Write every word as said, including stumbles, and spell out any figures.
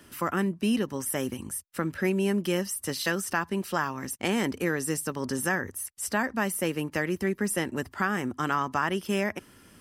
for unbeatable savings. From premium gifts to show-stopping flowers and irresistible desserts, start by saving thirty-three percent with Prime on all body care.